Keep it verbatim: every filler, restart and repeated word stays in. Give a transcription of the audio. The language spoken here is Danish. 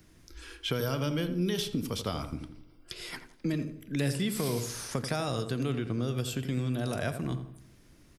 Så jeg har været med næsten fra starten. Men lad os lige få forklaret dem, der lytter med, hvad Cykling Uden Alder er for noget.